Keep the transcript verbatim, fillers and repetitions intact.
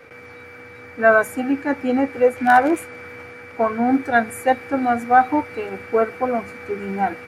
La basílica tiene tres naves con un transepto más bajo que el cuerpo longitudinal.